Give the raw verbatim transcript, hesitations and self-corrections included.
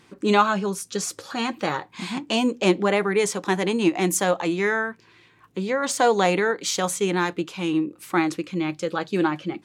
You know how he'll just plant that. Mm-hmm. And, and whatever it is, he'll plant that in you. And so a year... A year or so later, Chelsea and I became friends. We connected like you and I connect.